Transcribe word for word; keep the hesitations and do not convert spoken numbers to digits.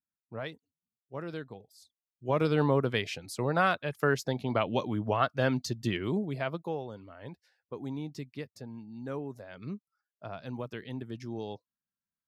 right? What are their goals? What are their motivations? So we're not at first thinking about what we want them to do. We have a goal in mind, but we need to get to know them uh, and what their individual